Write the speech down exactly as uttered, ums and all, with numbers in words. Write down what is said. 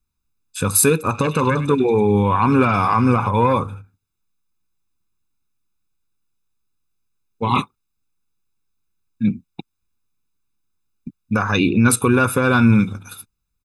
شخصية قطاطة برضو عاملة عاملة حوار. وع- ده حقيقي، الناس كلها فعلا